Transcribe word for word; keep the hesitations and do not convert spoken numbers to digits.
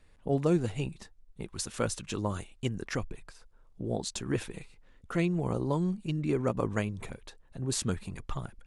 Although the heat, it was the first of July in the tropics, was terrific, Crane wore a long India rubber raincoat and was smoking a pipe.